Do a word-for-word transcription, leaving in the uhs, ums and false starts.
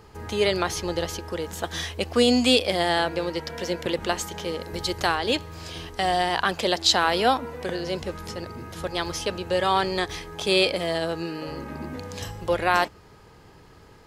il massimo della sicurezza e quindi eh, abbiamo detto per esempio le plastiche vegetali, eh, anche l'acciaio, per esempio forniamo sia biberon che ehm, borracce